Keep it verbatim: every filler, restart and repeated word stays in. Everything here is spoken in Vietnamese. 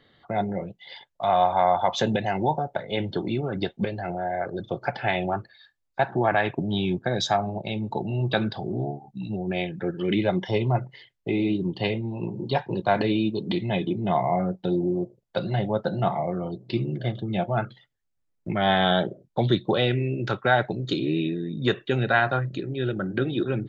Với anh rồi. Ờ, học sinh bên Hàn Quốc á, tại em chủ yếu là dịch bên hàng à, lĩnh vực khách hàng mà anh, khách qua đây cũng nhiều, cái là xong em cũng tranh thủ mùa này rồi rồi đi làm thêm anh, đi làm thêm, dắt người ta đi điểm này điểm nọ, từ tỉnh này qua tỉnh nọ rồi kiếm thêm thu nhập á anh. Mà công việc của em thật ra cũng chỉ dịch cho người ta thôi, kiểu như là mình đứng giữa làm